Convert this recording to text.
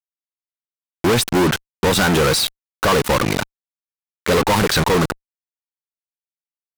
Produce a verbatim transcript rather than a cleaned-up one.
Westwood, Los Angeles, California. Kello kahdeksan kolmekymmentä.